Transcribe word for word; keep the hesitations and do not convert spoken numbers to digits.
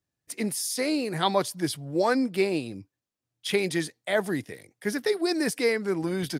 It's insane how much this one game changes everything. Because if they win this game, then lose to